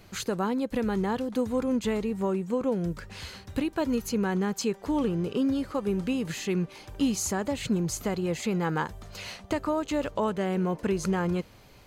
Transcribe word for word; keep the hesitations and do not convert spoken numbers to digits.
Poštovanje prema narodu Vurundjeri Voi Wurrung, pripadnicima nacije Kulin i njihovim bivšim i sadašnjim starješinama. Također odajemo priznanje